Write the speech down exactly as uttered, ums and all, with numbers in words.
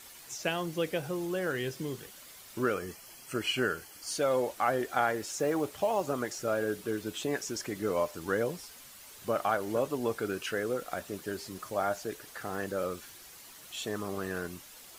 sounds like a hilarious movie. Really, for sure. So I, I say with pause, I'm excited. There's a chance this could go off the rails, but I love the look of the trailer. I think there's some classic kind of Shyamalan